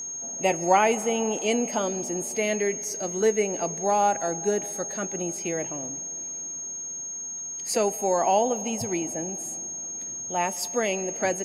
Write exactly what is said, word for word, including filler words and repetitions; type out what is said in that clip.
that rising incomes and standards of living abroad are good for companies here at home. So for all of these reasons, last spring, the President